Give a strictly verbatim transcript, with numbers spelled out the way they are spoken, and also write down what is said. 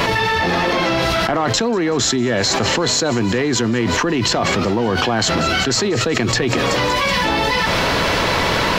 At Artillery O C S, the first seven days are made pretty tough for the lower classmen to see if they can take it.